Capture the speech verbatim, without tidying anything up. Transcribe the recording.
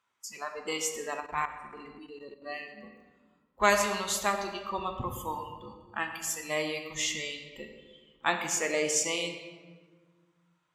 se la vedeste dalla parte delle guide del verbo, quasi uno stato di coma profondo, anche se lei è cosciente, anche se lei sente,